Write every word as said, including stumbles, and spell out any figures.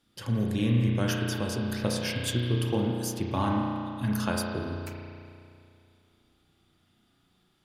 Homogen wie beispielsweise im klassischen Zyklotron ist die Bahn ein Kreisbogen.